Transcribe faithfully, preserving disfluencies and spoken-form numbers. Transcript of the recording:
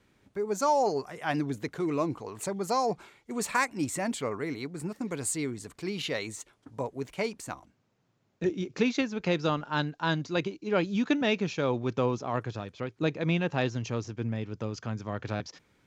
But it was all, and it was the cool uncle, so it was all, it was Hackney Central, really. It was nothing but a series of cliches, but with capes on. Cliches with capes on, and and like, you know, you can make a show with those archetypes, right? Like, I mean, a thousand shows have been made with those kinds of archetypes.